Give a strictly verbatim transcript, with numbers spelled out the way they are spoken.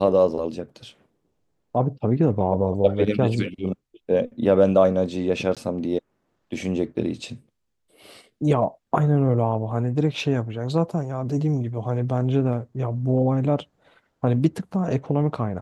daha da azalacaktır. Abi tabii ki de daha da azalacak Benim de ya. çocuğum işte, ya ben de aynı acıyı yaşarsam diye düşünecekleri için. Ya aynen öyle abi, hani direkt şey yapacak zaten ya, dediğim gibi hani bence de ya bu olaylar hani bir tık daha ekonomik